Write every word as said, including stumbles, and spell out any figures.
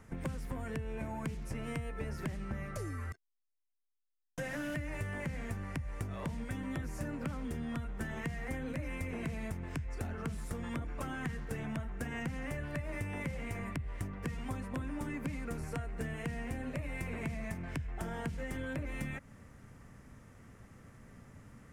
Позволю уйти без вины. У меня синдром модели, схожу с ума по этой модели. Ты мой сбой, мой вирус, Адели, Адели.